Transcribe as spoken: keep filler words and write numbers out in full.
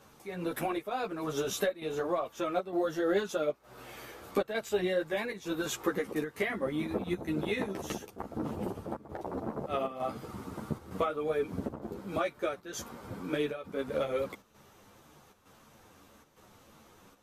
in the twenty-five, and it was as steady as a rock. So in other words, there is a, but that's the advantage of this particular camera. You you can use. Uh, by the way, Mike got this made up at. Uh,